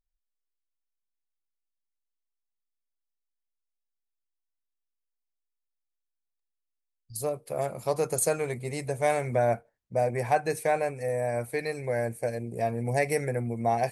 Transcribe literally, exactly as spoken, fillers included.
بالظبط. آه، خط التسلل الجديد ده فعلا بقى, بقى بيحدد فعلا آه، فين الم... الف... يعني المهاجم من الم... مع